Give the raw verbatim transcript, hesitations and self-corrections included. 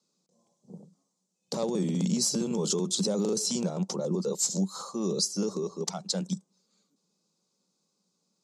它位于伊斯诺州芝加哥西南普莱洛的福克斯河河畔占地。